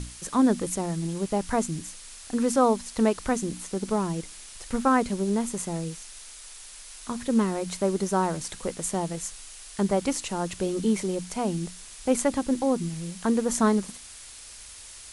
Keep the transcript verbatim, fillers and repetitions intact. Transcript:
honoured the ceremony with their presence, and resolved to make presents to the bride, to provide her with necessaries. After marriage they were desirous to quit the service, and their discharge being easily obtained, they set up an ordinary under the sign of the